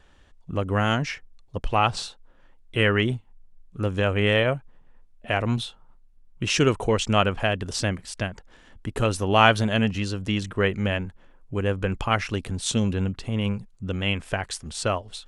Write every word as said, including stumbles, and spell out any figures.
Lagrange, Laplace, Airy, Leverrier, Hermes. We should, of course, not have had to the same extent, because the lives and energies of these great men would have been partially consumed in obtaining the main facts themselves.